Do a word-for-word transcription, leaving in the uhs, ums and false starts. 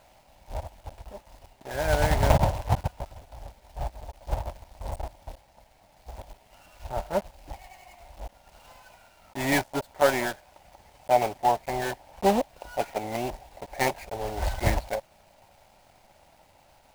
Yeah, there you go. Uh-huh. You use this part of your thumb and forefinger, mm-hmm. like the meat, to pinch, and then you squeeze down.